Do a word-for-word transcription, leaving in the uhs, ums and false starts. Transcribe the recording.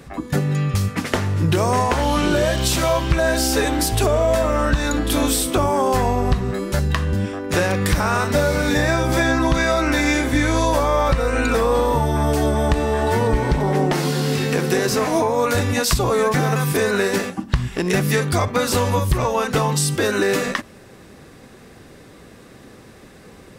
Don't let your blessings turn into storm. That kind of living will leave you all alone. If there's a hole in your soul, you gotta fill it. And if your cup is overflowing, don't spill it.